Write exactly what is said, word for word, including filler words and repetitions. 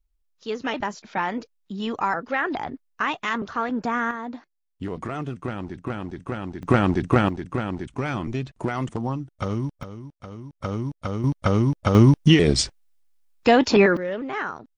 He is my best friend. You are grounded. I am calling Dad. You are grounded, grounded, grounded, grounded, grounded, grounded, grounded, grounded, ground for one, oh, oh, oh, oh, oh, oh, oh, years. Go to your room now.